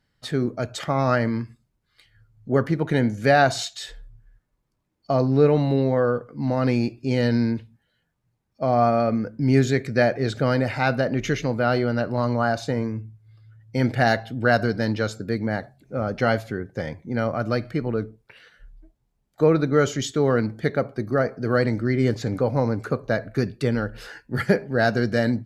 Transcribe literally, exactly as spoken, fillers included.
to a time where people can invest a little more money in um, music that is going to have that nutritional value and that long-lasting impact rather than just the Big Mac uh, drive-through thing. You know, I'd like people to go to the grocery store and pick up the, the right ingredients and go home and cook that good dinner rather than